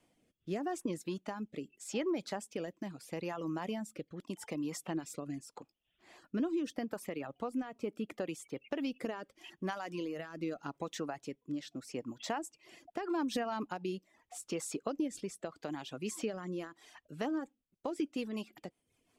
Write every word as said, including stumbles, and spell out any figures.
Ja vás dnes vítam pri siedmej časti letného seriálu Mariánske pútnické miesta na Slovensku. Mnohí už tento seriál poznáte, tí, ktorí ste prvýkrát naladili rádio a počúvate dnešnú siedmu časť, tak vám želám, aby ste si odniesli z tohto nášho vysielania veľa pozitívnych